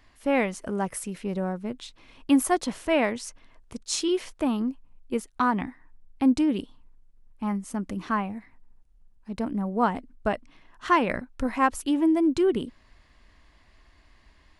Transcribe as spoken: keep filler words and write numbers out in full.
affairs, Alexey Fyodorovich. In such affairs, the chief thing is honor and duty, and something higher. I don't know what, but higher, perhaps even than duty.